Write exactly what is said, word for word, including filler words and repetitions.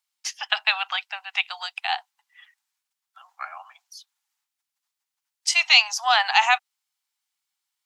that I would like them to take a look at. Well, by all means. Two things. One, I have